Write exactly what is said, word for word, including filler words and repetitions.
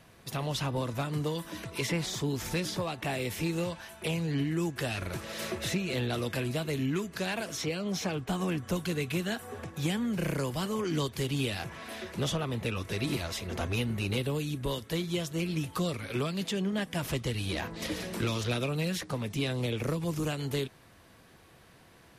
Estamos abordando ese suceso acaecido en Lúcar. Sí, en la localidad de Lúcar se han saltado el toque de queda y han robado lotería. No solamente lotería, sino también dinero y botellas de licor. Lo han hecho en una cafetería. Los ladrones cometían el robo durante el